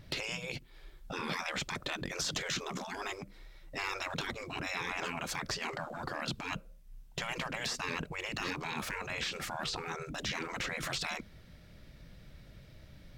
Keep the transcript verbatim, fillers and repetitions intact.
T, a highly respected institution of learning, and they were talking about A I and how it affects younger workers, but to introduce that, we need to have a foundation first, and then the geometry for, say,